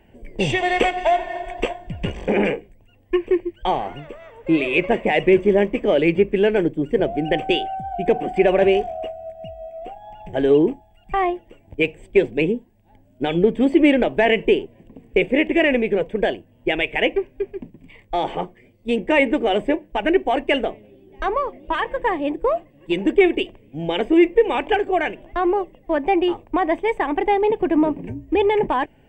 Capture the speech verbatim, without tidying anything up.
లేత క్యాబేజీ లాంటి కాలేజీ పిల్ల నన్ను చూసి నవ్విందంటే ఇక ప్రొసీడ్ అవ్వడమే. హలో, ఎక్స్క్యూజ్ మీ, నన్ను చూసి మీరు నవ్వారంటే డెఫినెట్ గా నేను మీకు నచ్చుండాలి. Am I correct? ఆహా, ఇంకా ఎందుకు ఆలస్యం, పదండి పార్క్ వెళ్దాం. అమ్మో, పార్క్ కా? ఎందుకు? ఎందుకేమిటి, మనసు విప్పి మాట్లాడుకోవడానికి. అమ్మో వద్దండి, మాది అసలే సాంప్రదాయమైన కుటుంబం, మీరు నన్ను పార్క్